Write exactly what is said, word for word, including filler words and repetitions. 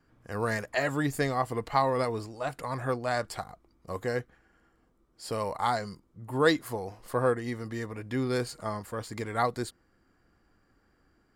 and ran everything off of the power that was left on her laptop. Okay. So I'm grateful for her to even be able to do this, um, for us to get it out this.